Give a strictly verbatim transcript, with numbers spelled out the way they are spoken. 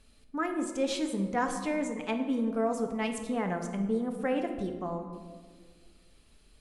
Mine is dishes and dusters and envying girls with nice pianos and being afraid of people.